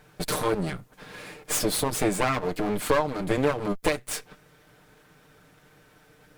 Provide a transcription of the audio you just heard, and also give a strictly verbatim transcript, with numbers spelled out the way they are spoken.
trognes. Ce sont ces arbres qui ont une forme d'énormes têtes.